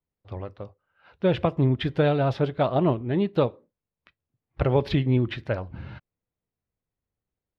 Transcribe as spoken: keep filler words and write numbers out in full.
tohleto. To je špatný učitel. Já jsem říkal, ano, není to prvotřídní učitel.